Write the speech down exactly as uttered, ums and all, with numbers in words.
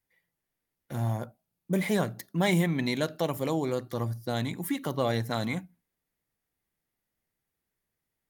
آآ بالحياد، ما يهمني لا الطرف الأول ولا الطرف الثاني، وفي قضايا ثانية